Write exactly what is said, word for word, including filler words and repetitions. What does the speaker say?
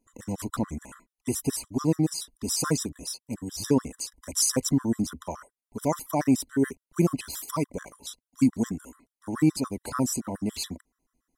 and overcoming them. It's this willingness, decisiveness, and resilience that sets Marines apart. With our fighting spirit, we don't just fight battles, we win them. Marines are the constant our nation